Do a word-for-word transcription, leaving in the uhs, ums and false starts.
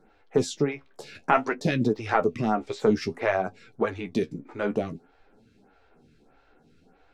history and pretended he had a plan for social care when he didn't, no doubt.